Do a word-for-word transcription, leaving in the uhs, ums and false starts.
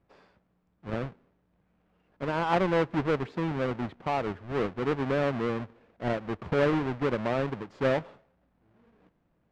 right? And I, I don't know if you've ever seen one of these potters work, but every now and then uh, the clay will get a mind of itself.